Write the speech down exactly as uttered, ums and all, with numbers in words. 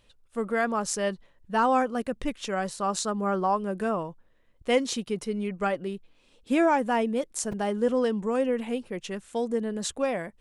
for Grandma said, "Thou art like a picture I saw somewhere long ago." Then she continued brightly, "Here are thy mitts and thy little embroidered handkerchief folded in a square.